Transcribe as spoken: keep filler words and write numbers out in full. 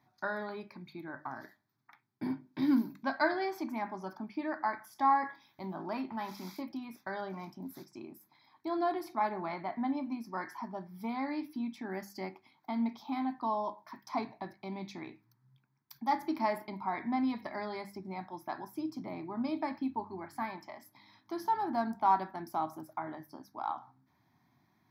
early computer art. The earliest examples of computer art start in the late nineteen fifties, early nineteen sixties. You'll notice right away that many of these works have a very futuristic and mechanical type of imagery. That's because, in part, many of the earliest examples that we'll see today were made by people who were scientists, though some of them thought of themselves as artists as well.